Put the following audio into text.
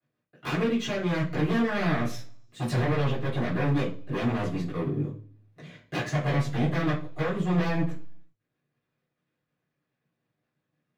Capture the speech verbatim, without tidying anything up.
Američania priamo nás, síce hovoria, že proti nám bojuje, priamo nás vyzbrojujú. Tak sa teraz pýtam ako konzument,